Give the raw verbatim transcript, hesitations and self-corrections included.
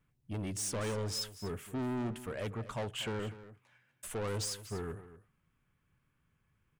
You need soils for food, for agriculture, forests for